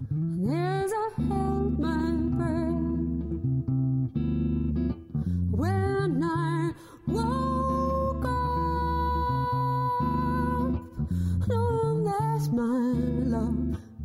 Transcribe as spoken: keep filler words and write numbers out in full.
As I held my breath when I woke up, knowing that's my love.